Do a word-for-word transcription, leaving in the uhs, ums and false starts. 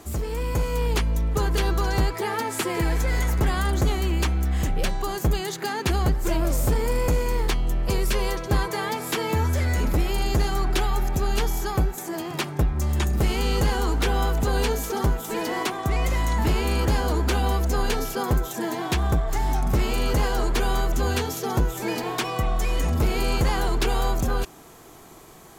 Світ потребує краси, справжньої, як посмішка доці. Проси, і світ надай сил, і війде у кров твою сонце, війде у кров твою сонце, війде у кров твою сонце, війде у кров твою сонце, війде у кров твою.